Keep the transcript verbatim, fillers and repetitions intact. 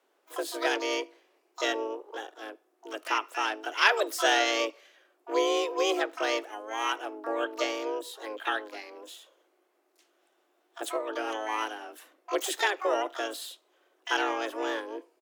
this is going to be in uh, the top five, but I would say we we have played a lot of board games and card games. That's what we're doing a lot of, which is kind of cool because I don't always win.